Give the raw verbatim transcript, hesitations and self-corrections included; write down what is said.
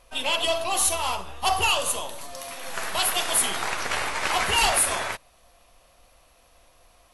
Di Radio Clochard, applauso! Basta così! Applauso!